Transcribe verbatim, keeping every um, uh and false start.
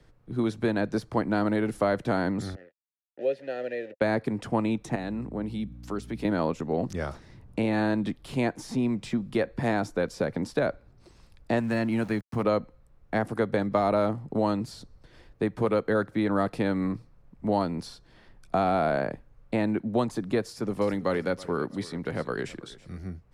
who has been at this point nominated five times, mm-hmm. was nominated back in twenty ten when he first became eligible. Yeah. And can't seem to get past that second step. And then, you know, they put up Afrika Bambaataa once. They put up Eric B. and Rakim once. Uh, and once it gets to the voting body, that's where we seem to have our issues. Mm-hmm.